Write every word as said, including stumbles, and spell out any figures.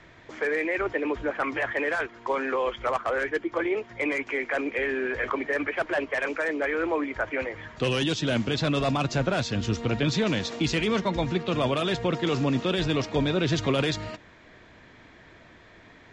doce de enero tenemos una asamblea general con los trabajadores de Picolín en el que el, el, el comité de empresa planteará un calendario de movilizaciones. Todo ello si la empresa no da marcha atrás en sus pretensiones. Y seguimos con conflictos laborales porque los monitores de los comedores escolares